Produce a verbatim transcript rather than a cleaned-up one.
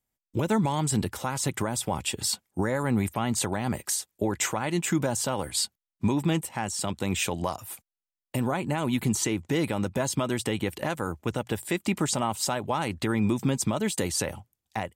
Whether mom's into classic dress watches, rare and refined ceramics, or tried and true bestsellers, Movement has something she'll love. And right now you can save big on the best Mother's Day gift ever with up to fifty percent off site-wide during Movement's Mother's Day sale at